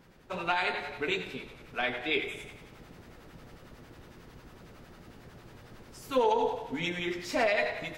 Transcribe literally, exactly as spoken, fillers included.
Light blinking like this. So we will check